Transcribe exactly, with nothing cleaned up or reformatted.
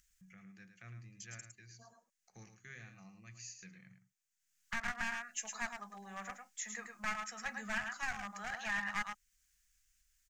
Deprem, deprem deyince herkes korkuyor yani, almak istemiyor. Ama ben çok haklı buluyorum. Çünkü baktığında güven kalmadı. Yani